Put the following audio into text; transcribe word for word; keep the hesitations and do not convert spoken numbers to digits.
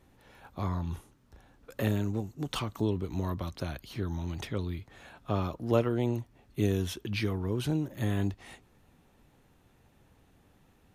Um, and we'll we'll talk a little bit more about that here momentarily. Uh, lettering is Joe Rosen, and